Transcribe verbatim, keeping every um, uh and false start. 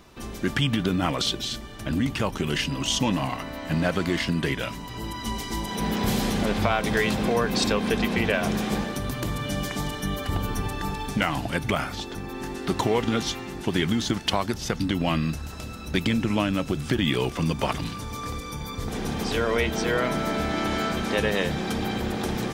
repeated analysis, and recalculation of sonar and navigation data. With five degrees port, still fifty feet out. Now, at last, the coordinates for the elusive Target seventy-one begin to line up with video from the bottom. zero eight zero, dead ahead.